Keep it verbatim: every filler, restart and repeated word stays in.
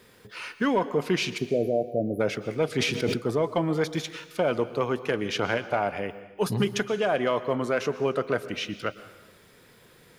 Jó, akkor frissítsük le az alkalmazásokat. Lefrissítettük az alkalmazást, és feldobta, hogy kevés a tárhely. Azt még csak a gyári alkalmazások voltak lefrissítve.